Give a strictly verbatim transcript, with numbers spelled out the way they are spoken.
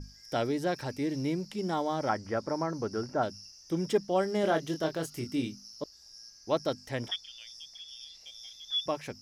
दस्तावेजा खातीर नेमकीं नांवां राज्या प्रमाण बदलतात, तुमचें पोरणे राज्य ताका स्थिती, वा तथ्यांची शकता.